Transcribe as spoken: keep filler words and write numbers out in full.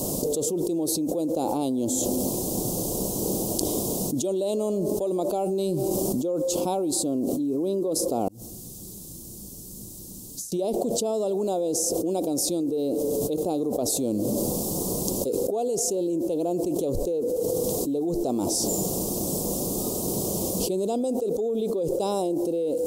estos últimos cincuenta años. John Lennon, Paul McCartney, George Harrison y Ringo Starr. Si ha escuchado alguna vez una canción de esta agrupación, ¿cuál es el integrante que a usted le gusta más? Generalmente el público está entre